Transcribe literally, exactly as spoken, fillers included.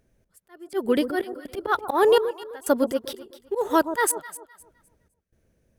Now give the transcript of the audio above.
ଦସ୍ତାବିଜ ଗୁଡ଼ିକରେ ହୋଇଥିବା ଅନିୟମିତତା ସବୁ ଦେଖି ମୁଁ ହତାଶ।